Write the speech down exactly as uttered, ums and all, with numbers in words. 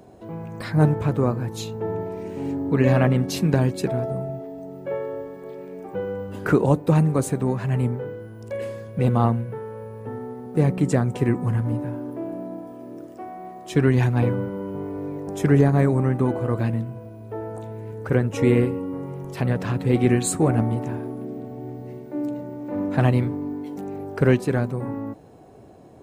강한 파도와 같이 우리를 하나님 친다 할지라도 그 어떠한 것에도 하나님 내 마음 빼앗기지 않기를 원합니다. 주를 향하여 주를 향하여 오늘도 걸어가는 그런 주의 자녀 다 되기를 소원합니다. 하나님, 그럴지라도